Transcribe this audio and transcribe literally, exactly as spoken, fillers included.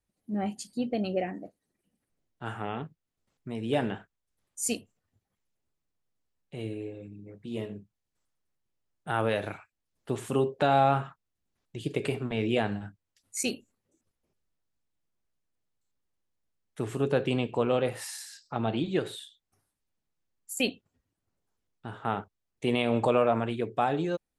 No es chiquita ni grande. Ajá. Mediana. Sí. Eh, bien. A ver, tu fruta, dijiste que es mediana. Sí. ¿Tu fruta tiene colores amarillos? Sí. Ajá. ¿Tiene un color amarillo pálido?